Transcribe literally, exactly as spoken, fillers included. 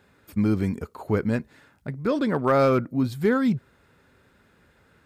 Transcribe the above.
moving equipment. Like building a road was very